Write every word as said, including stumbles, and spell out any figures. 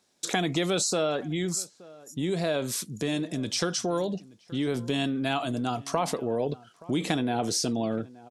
kind of give us, uh, you've, you have been in the church world, you have been now in the nonprofit world. We kind of now have a similar